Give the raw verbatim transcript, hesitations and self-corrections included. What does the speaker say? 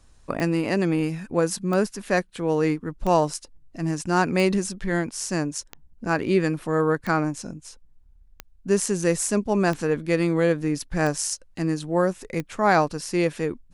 and the enemy was most effectually repulsed and has not made his appearance since, not even for a reconnaissance. This is a simple method of getting rid of these pests and is worth a trial to see if it